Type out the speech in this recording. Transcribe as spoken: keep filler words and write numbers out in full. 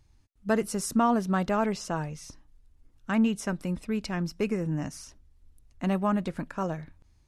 But it's as small as my daughter's size. I need something three times bigger than this, and I want a different color.